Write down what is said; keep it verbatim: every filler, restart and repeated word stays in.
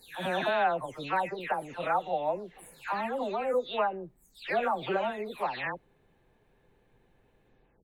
โอ้ขอบคุณมากเช่นกันครับผมเอาให้ผมไม่รบกวนแล้วลองคุยกันดีกว่านะครับ